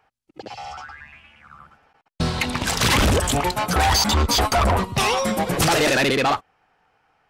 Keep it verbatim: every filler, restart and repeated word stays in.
别别别别别别别